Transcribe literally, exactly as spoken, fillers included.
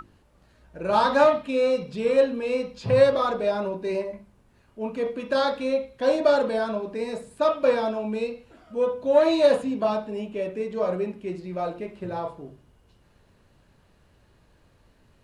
राघव के जेल में छह बार बयान होते हैं, उनके पिता के कई बार बयान होते हैं। सब बयानों में वो कोई ऐसी बात नहीं कहते जो अरविंद केजरीवाल के खिलाफ हो।